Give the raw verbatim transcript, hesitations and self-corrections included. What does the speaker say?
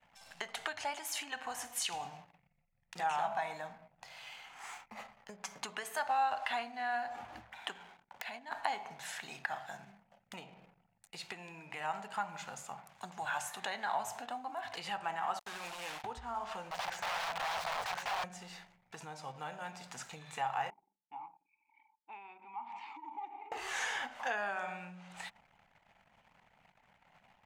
Du bekleidest viele Positionen mittlerweile. Ja. Und du bist aber keine, du, keine Altenpflegerin. Nee, ich bin gelernte Krankenschwester. Und wo hast du deine Ausbildung gemacht? Ich habe meine Ausbildung hier in Gotha von neunzehnhundertsechsundneunzig bis neunzehnhundertneunundneunzig, das klingt sehr alt. Ja, äh, gemacht. ähm,